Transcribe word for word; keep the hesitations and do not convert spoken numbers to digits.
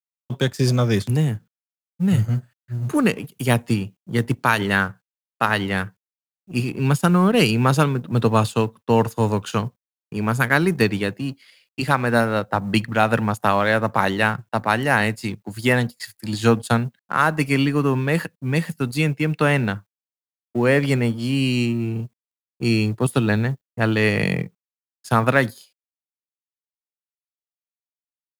οποίο αξίζει να δεις. Ναι. Ναι. Mm-hmm. Πού είναι, γιατί, γιατί παλιά, παλιά, ήμασταν ωραίοι, ήμασταν με, με το Πασόκ, το Ορθόδοξο, ήμασταν καλύτεροι, γιατί είχαμε τα, τα Big Brother μας, τα ωραία, τα παλιά, τα παλιά, έτσι, που βγαίναν και ξεφτυλιζόντουσαν, άντε και λίγο το, μέχρι, μέχρι το τζι εν τι εμ το ένα, που έβγαινε εκεί, η, πώς το λένε, η Αλεξανδράκη.